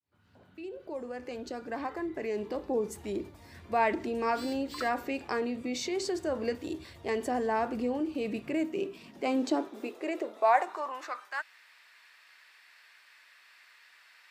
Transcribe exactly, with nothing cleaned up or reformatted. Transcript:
Pin कोडवर त्यांच्या ग्राहकांपर्यंत पोहोचतील। वाढती मागणी, ट्रॅफिक आणि विशेष सवलती यांचा लाभ घेऊन हे विक्रेते त्यांच्या विक्रीत वाढ करू शकतात।